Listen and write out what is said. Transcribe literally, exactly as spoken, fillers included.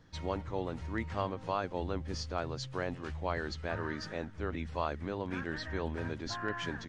one colon three comma five Olympus stylus brand requires batteries and thirty-five millimeter film in the description to